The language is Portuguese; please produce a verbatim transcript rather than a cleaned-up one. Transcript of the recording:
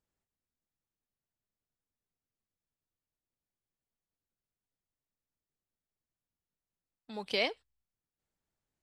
Como o quê?